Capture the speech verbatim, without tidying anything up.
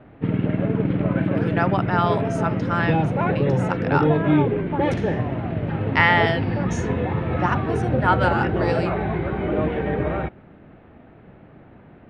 You know what, Mel? Sometimes you need to suck it up. And that was another really